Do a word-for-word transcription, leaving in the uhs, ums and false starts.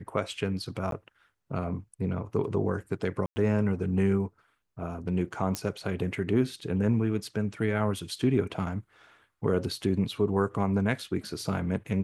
questions about, um, you know, the, the work that they brought in or the new, uh, the new concepts I had introduced. And then we would spend three hours of studio time where the students would work on the next week's assignment in